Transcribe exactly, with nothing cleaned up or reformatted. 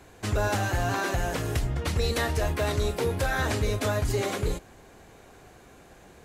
Bye. Minataka nikukande kwa cheni.